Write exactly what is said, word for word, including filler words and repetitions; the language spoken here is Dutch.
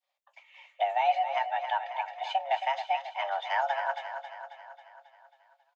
De wijzen hebben dat explosieve bevestigd en ons helder advies.